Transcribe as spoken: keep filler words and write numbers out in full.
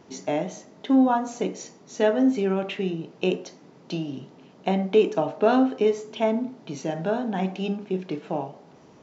is S two one six seven zero three eight D and date of birth is ten December nineteen fifty-four.